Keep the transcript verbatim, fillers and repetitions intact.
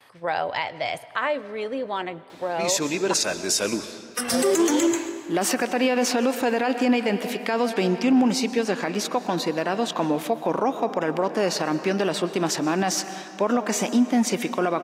grow at this. I really want to grow. Servicio Universal de Salud. La Secretaría de Salud Federal tiene identificados veintiún municipios de Jalisco considerados como foco rojo por el brote de sarampión de las últimas semanas, por lo que se intensificó la vacunación.